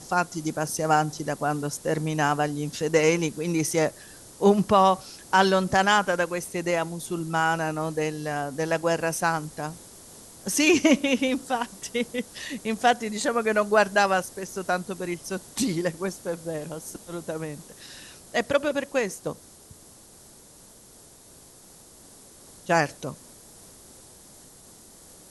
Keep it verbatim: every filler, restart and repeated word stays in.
fatti di passi avanti da quando sterminava gli infedeli, quindi si è un po' allontanata da questa idea musulmana, no, del, della guerra santa. Sì, infatti, infatti diciamo che non guardava spesso tanto per il sottile, questo è vero, assolutamente. È proprio per questo. Certo.